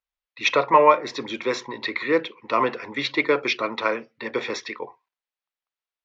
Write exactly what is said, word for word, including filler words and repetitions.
Die Stadtmauer ist im Südwesten integriert und damit ein wichtiger Bestandteil der Befestigung.